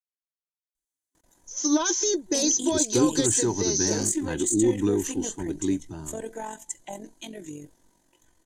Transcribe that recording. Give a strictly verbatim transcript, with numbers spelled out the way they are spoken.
Fluffy baseball yogurt division. Naar de oerbleufsels van de gliedbaan. Photographed and interviewed.